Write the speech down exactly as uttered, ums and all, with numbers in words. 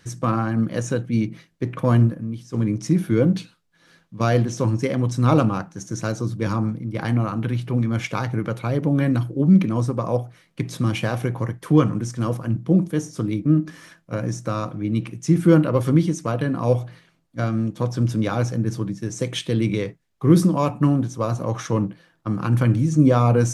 ist bei einem Asset wie Bitcoin nicht so unbedingt zielführend, weil das doch ein sehr emotionaler Markt ist. Das heißt also, wir haben in die eine oder andere Richtung immer stärkere Übertreibungen nach oben, genauso aber auch gibt es mal schärfere Korrekturen. Und das genau auf einen Punkt festzulegen, äh, ist da wenig zielführend. Aber für mich ist weiterhin auch ähm, trotzdem zum Jahresende so diese sechsstellige Größenordnung. Das war es auch schon am Anfang dieses Jahres.